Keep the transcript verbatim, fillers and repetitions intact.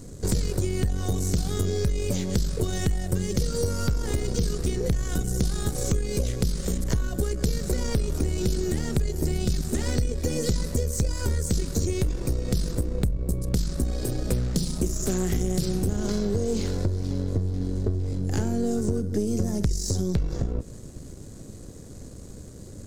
Be like a song.